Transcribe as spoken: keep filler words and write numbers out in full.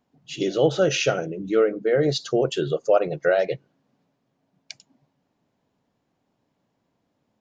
She is also shown enduring various tortures or fighting a dragon.